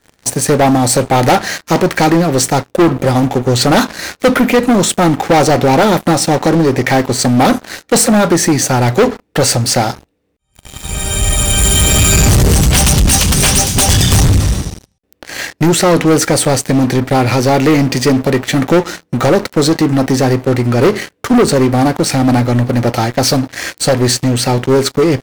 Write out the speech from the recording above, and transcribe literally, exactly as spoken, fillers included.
स्वास्थ्य सेवामा असर पार्दा आपतकालीन अवस्था कोड ब्राउनको घोषणा र क्रिकेटमा उस्मान ख्वाजाद्वारा आफ्ना सहकर्मीले देखाएको सम्मान र समावेशी इशाराको प्रशंसा। न्यू साउथ वेल्सका स्वास्थ्य मन्त्री ब्राड हजारले एन्टिजेन परीक्षणको गलत पोजिटिभ नतिजा रिपोर्टिङ गरे ठूलो जरिवानाको सामना गर्नुपर्ने बताएका छन्। Service new south वेल्सको